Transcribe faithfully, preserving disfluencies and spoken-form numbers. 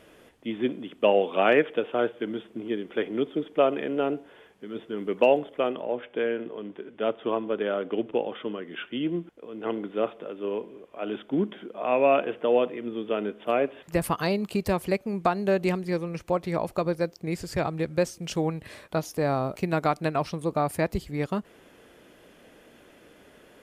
Die sind nicht baureif, das heißt, wir müssten hier den Flächennutzungsplan ändern, wir müssen einen Bebauungsplan aufstellen und dazu haben wir der Gruppe auch schon mal geschrieben und haben gesagt, also alles gut, aber es dauert eben so seine Zeit. Der Verein Kita Fleckenbande, die haben sich ja so eine sportliche Aufgabe gesetzt, nächstes Jahr am besten schon, dass der Kindergarten dann auch schon sogar fertig wäre.